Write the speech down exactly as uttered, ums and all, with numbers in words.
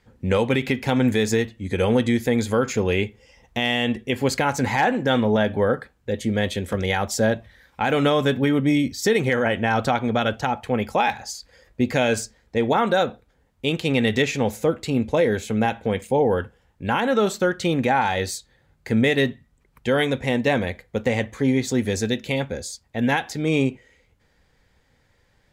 Nobody could come and visit. You could only do things virtually. And if Wisconsin hadn't done the legwork that you mentioned from the outset, I don't know that we would be sitting here right now talking about a top twenty class, because they wound up inking an additional thirteen players from that point forward. Nine of those thirteen guys committed during the pandemic, but they had previously visited campus. And that, to me,